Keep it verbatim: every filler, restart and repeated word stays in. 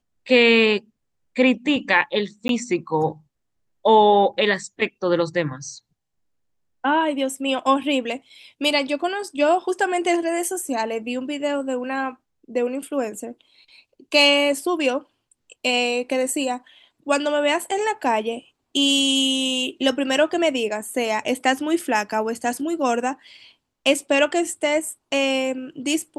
que critica el físico o el aspecto de los demás. Ay, Dios mío, horrible. Mira, yo conozco, yo justamente en redes sociales vi un video de una, de un influencer que subió, eh, que decía, cuando me veas en la calle y lo primero que me digas sea, estás muy flaca o estás muy gorda, espero que estés eh,